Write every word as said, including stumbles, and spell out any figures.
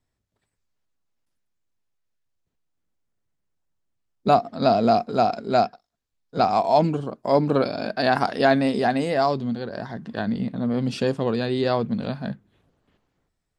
لا لا لا لا لا لا، عمر عمر يعني يعني ايه اقعد من غير اي حاجه؟ يعني ايه؟ انا مش شايفها برضه، يعني ايه اقعد من غير حاجه؟